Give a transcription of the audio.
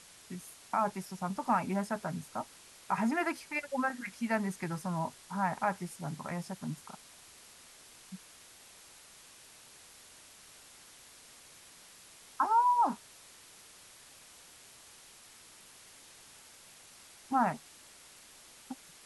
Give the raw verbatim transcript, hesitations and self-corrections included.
です、アーティストさんとかいらっしゃったんですか？あ、初めて聞く、ごめんなさい、聞いたんですけど、その、はい、アーティストさんとかいらっしゃったんですか？ああー、はい。